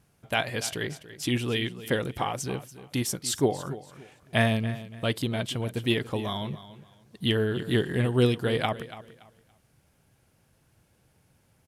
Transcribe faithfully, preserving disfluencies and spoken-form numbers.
that history. It's usually fairly positive, decent score. And like you mentioned with the vehicle loan, you're you're in a really great opportunity.